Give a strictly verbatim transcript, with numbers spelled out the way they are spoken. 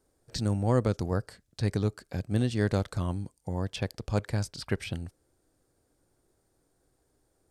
To know more about the work, take a look at minute year dot com or check the podcast description.